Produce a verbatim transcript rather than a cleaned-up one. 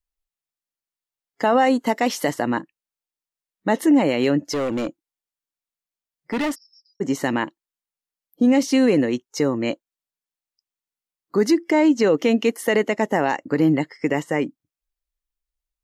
河合隆久様、松ヶ谷四丁目。倉筋様、東上野一丁目。ごじゅっかい以上献血された方はご連絡ください。